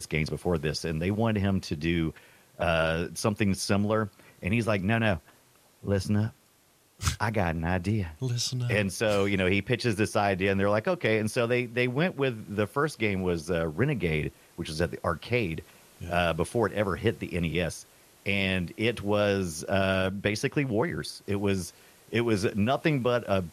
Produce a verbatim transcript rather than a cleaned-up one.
games before this, and they wanted him to do uh, something similar. And he's like, no, no, listen up. I got an idea. Listen up. And so, you know, he pitches this idea, and they're like, okay. And so they, they went with the first game was uh, Renegade, which was at the arcade yeah. uh, before it ever hit the N E S. And it was uh, basically Warriors. It was it was nothing but a